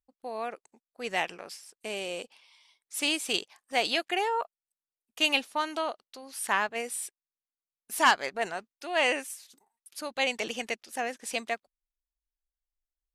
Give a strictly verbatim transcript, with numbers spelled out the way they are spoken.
por cuidarlos. Eh, sí, sí. O sea, yo creo que en el fondo tú sabes, sabes, bueno, tú eres súper inteligente, tú sabes que siempre